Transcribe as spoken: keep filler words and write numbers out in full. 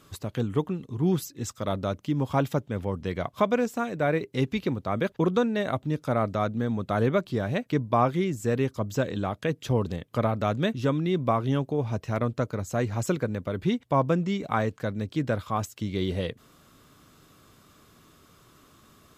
मुस्तकिल रुकन रूस इस करारदाद की मुखालफत में वोट देगा। खबरसां इदारे एपी के मुताबिक उर्दन ने अपनी करारदाद में मुतालबा किया है कि बागी ज़ेरे कब्जा इलाके छोड़ दें। करारदाद में यमनी बागियों को हथियारों तक रसाई हासिल करने पर भी पाबंदी आयद करने की दरख्वास्त की गई है।